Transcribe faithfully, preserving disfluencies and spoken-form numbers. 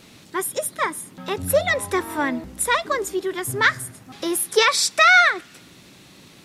Was ist das? Erzähl uns davon. Zeig uns, wie du das machst. Ist ja stark.